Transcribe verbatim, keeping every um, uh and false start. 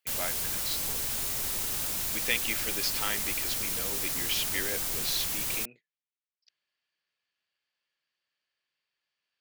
five minutes, Lord. We thank you for this time because we know that your Spirit was speaking